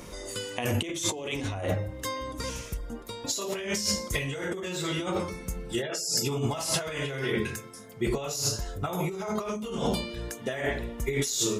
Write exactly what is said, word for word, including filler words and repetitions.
and keep scoring high. So friends, enjoy today's video. Yes, you must have enjoyed it, because now you have come to know that it's